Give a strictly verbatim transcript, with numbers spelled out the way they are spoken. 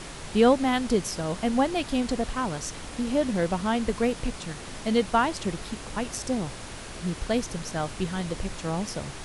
The old man did so, and when they came to the palace, he hid her behind the great picture, and advised her to keep quite still. And he placed himself behind the picture also.